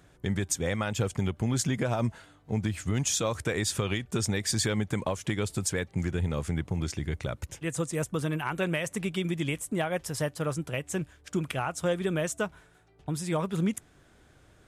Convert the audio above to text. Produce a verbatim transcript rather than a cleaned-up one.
wenn wir zwei Mannschaften in der Bundesliga haben. Und ich wünsche es auch der S V Ried, dass nächstes Jahr mit dem Aufstieg aus der zweiten wieder hinauf in die Bundesliga klappt. Jetzt hat es erstmal so einen anderen Meister gegeben wie die letzten Jahre, seit zweitausenddreizehn. Sturm Graz heuer wieder Meister. Haben Sie sich auch ein bisschen mit